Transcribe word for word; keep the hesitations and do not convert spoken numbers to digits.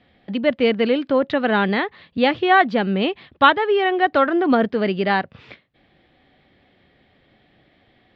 அதிபர் தேர்தலில் தோற்றவரான யஹ்யா ஜம்மே பதவியிறங்க தொடர்ந்து மறுத்து வருகிறார்.